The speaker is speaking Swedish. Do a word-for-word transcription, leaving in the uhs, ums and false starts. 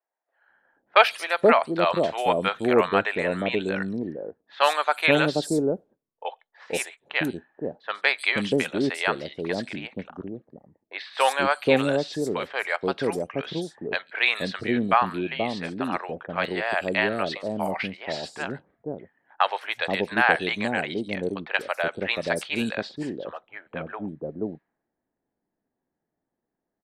Först vill jag Först prata, vill jag prata om två om böcker om Madeleine Miller, Miller. Song of Achilles och Cirke, som bägge utspelar sig i antikens Grekland. I Song of Achilles får vi följa Patroclus, en prins som blir bannlyst efter att han råkat ha ihjäl en av sin fars gäster. Han får flytta till ett närliggande rike och träffa där prins Achilles som har gudablod.